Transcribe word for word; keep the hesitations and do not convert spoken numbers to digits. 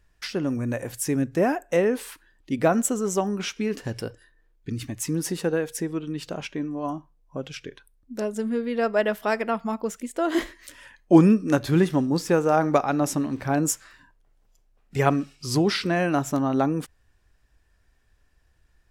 Wenn der F C mit der Elf die ganze Saison gespielt hätte, bin ich mir ziemlich sicher, der F C würde nicht da stehen, wo er heute steht. Da sind wir wieder bei der Frage nach Markus Gisdol. Und natürlich, man muss ja sagen, bei Anderson und Kainz, die haben so schnell nach so einer langen